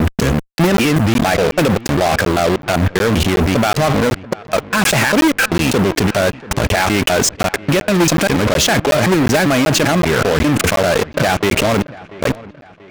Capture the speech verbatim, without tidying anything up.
In the incredible walk allow um here here be about talking about after having to be to be uh because get them something like a shack. Well, exactly my much I'm here for him for that.